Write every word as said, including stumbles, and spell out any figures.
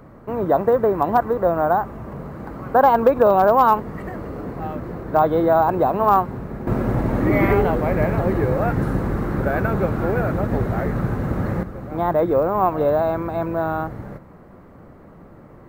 Dẫn tiếp đi, Mẫn hết biết đường rồi đó. Tới đây anh biết đường rồi đúng không? Ờ. Rồi vậy giờ anh dẫn đúng không? Nga là phải để nó ở giữa, để nó gần cuối là nó tụt đẩy. Nga để giữa đúng không? Vậy em em